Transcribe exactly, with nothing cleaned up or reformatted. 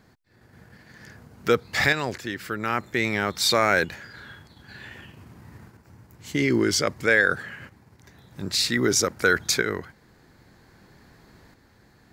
the penalty for not being outside. He was up there, and she was up there too.